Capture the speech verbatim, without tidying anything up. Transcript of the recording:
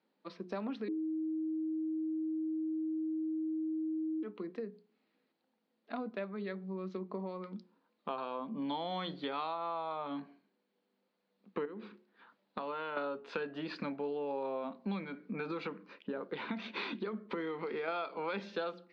Ось це можливо пити. А у тебе як було з алкоголем? А, ну, я пив, але це дійсно було, ну, не, не дуже, я, я пив, я весь час